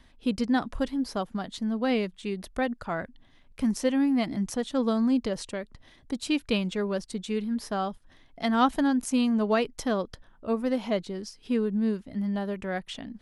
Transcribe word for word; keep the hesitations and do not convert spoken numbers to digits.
He did not put himself much in the way of Jude's bread cart, considering that in such a lonely district the chief danger was to Jude himself, and often on seeing the white tilt over the hedges he would move in another direction.